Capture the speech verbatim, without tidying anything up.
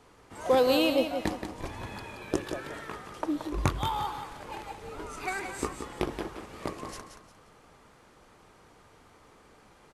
We're leaving.